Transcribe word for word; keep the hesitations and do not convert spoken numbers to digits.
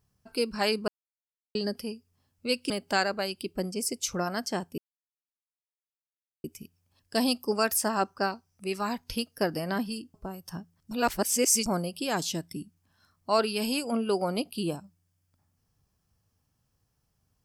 کے بھائی نہ تھے، وہ تارا بائی کے پنجے سے چھڑانا چاہتی تھی۔ کہیں کنور صاحب کا وواہ ٹھیک کر دینا ہی پائے تھا، بھلا فصے ہونے کی آشا تھی، اور یہی ان لوگوں نے کیا۔